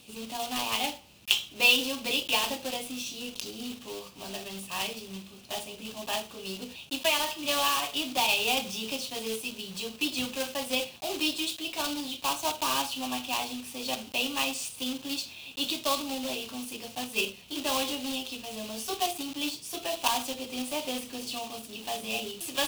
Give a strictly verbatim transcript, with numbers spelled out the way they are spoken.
Então, Nayara, beijo, obrigada por assistir aqui, por mandar mensagem, por estar sempre em contato comigo. E foi ela que me deu a ideia, a dica de fazer esse vídeo. Pediu pra eu fazer um vídeo explicando de passo a passo de uma maquiagem que seja bem mais simples e que todo mundo aí consiga fazer. Então hoje eu vim aqui fazer uma super simples, super fácil, que eu tenho certeza que vocês vão conseguir fazer aí. Se você